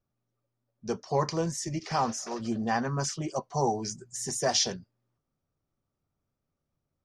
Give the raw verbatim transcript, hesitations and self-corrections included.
The Portland City Council unanimously opposed secession.